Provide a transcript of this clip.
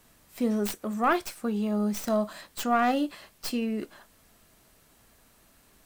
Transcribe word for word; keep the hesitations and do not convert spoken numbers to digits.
feels right for you. So try to